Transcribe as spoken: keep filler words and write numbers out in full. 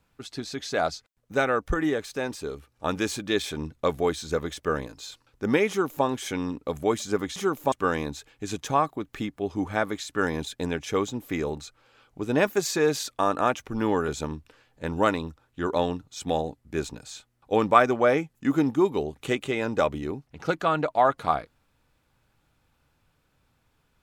to success that are pretty extensive on this edition of Voices of Experience. The major function of Voices of Experience is to talk with people who have experience in their chosen fields with an emphasis on entrepreneurism and running your own small business. Oh, and by the way, you can Google K K N W and click on to archive.